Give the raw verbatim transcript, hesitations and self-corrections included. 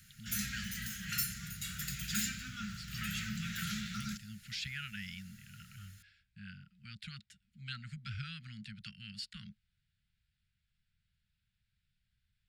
De forcerar dig in i det här. Och jag tror att människor behöver någon typ av avstamp.